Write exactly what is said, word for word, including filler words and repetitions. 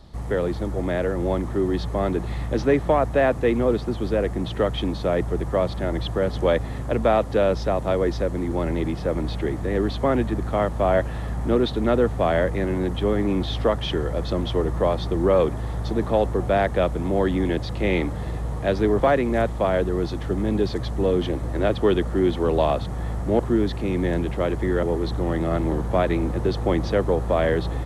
Fairly simple matter, and one crew responded. As they fought that, they noticed this was at a construction site for the Crosstown Expressway at about uh, South Highway seventy-one and eighty-seventh Street. They responded to the car fire, noticed another fire in an adjoining structure of some sort across the road. So they called for backup, and more units came. As they were fighting that fire, there was a tremendous explosion, and that's where the crews were lost. More crews came in to try to figure out what was going on. We were fighting, at this point, several fires.